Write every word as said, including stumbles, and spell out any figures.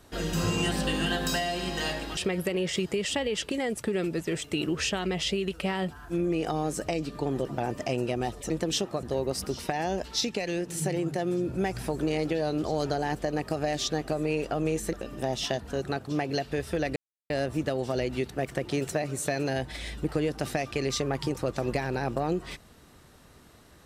Megzenésítéssel és kilenc különböző stílussal mesélik el. Mi az egy gondot bánt engemet. Szerintem sokat dolgoztuk fel. Sikerült szerintem megfogni egy olyan oldalát ennek a versnek, ami, ami versetnek meglepő, főleg videóval együtt megtekintve, hiszen mikor jött a felkérés, én már kint voltam Gánában.